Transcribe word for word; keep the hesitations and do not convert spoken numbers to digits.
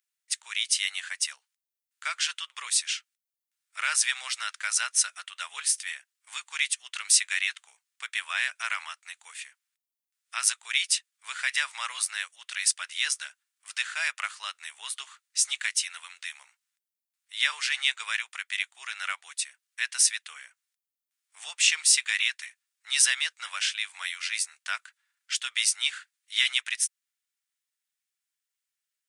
Курить я не хотел. Как же тут бросишь? Разве можно отказаться от удовольствия выкурить утром сигаретку, попивая ароматный кофе? А закурить, выходя в морозное утро из подъезда, вдыхая прохладный воздух с никотиновым дымом. Я уже не говорю про перекуры на работе, это святое. В общем, сигареты незаметно вошли в мою жизнь так, что без них я не представляю.